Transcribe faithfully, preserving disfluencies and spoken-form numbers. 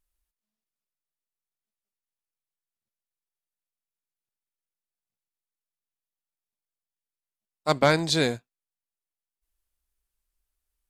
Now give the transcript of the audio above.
Ha bence